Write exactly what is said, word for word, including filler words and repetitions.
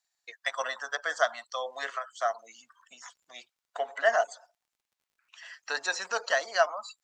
de corrientes de pensamiento muy, o sea, muy, muy, muy complejas. Entonces yo siento que ahí, digamos,